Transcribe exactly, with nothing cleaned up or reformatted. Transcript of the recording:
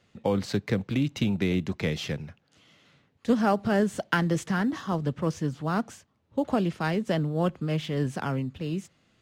also completing their education. To help us understand how the process works, who qualifies and what measures are in place,